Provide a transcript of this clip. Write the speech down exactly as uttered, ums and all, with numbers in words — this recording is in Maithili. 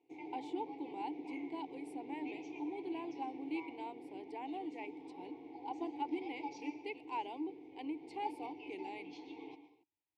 अशोक कुमार, जिनका ओहि समयमे कुमुदलाल गाङ्गुलीक नामसँ जानल जाइत छल, अपन अभिनय वृत्तिक आरम्भ अनिच्छासँ केलनि।